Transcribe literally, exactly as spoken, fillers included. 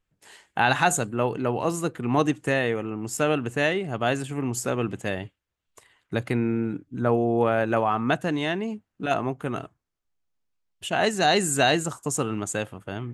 على حسب، لو لو قصدك الماضي بتاعي ولا المستقبل بتاعي، هبقى عايز اشوف المستقبل بتاعي. لكن لو لو عامة يعني لا، ممكن أ- مش عايز عايز عايز اختصر المسافة، فاهم؟